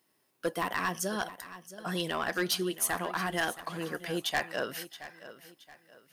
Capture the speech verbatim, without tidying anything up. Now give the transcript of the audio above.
But that adds up. Uh, you know, every two weeks that'll add up on your paycheck of